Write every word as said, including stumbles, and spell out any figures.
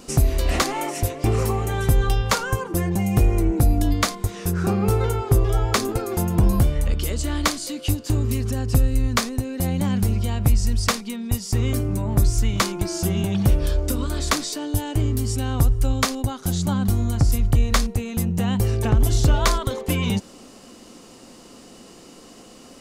Gecenin sükutu bir de töyünür eyler birge bizim sevgimizin musigisi. Dolaşmış ellerimizle o dolu bakışlarınla sevginin dilinde tanışalım biz.